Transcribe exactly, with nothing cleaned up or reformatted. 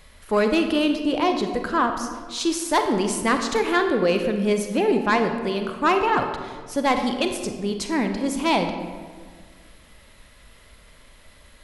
Before they gained the edge of the copse, she suddenly snatched her hand away from his very violently and cried out, so that he instantly turned his head.